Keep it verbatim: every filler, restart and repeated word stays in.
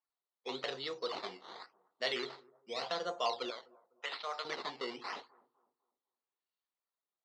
interview questions. That is, what are the popular test automation theories?